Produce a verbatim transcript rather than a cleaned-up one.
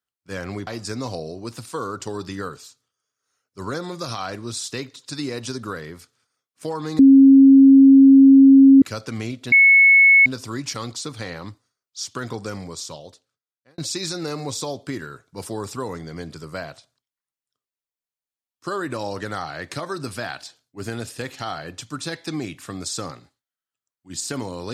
Then we hides in the hole with the fur toward the earth. The rim of the hide was staked to the edge of the grave, forming cut the meat into three chunks of ham, sprinkled them with salt, and seasoned them with saltpeter before throwing them into the vat. Prairie Dog and I covered the vat within a thick hide to protect the meat from the sun. We similarly